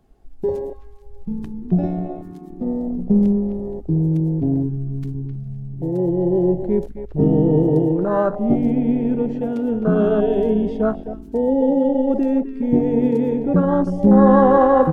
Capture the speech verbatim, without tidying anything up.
Åker på navirushellleisha, o de che grassa